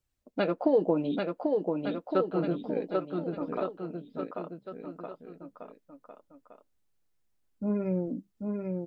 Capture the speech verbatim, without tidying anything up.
なんか交互に、なんか交互に、ちょっとずつ、ちょっとずつ、ちょっとずつ、ちょっとずつ、なんか、なんか、なんか、うん、うん。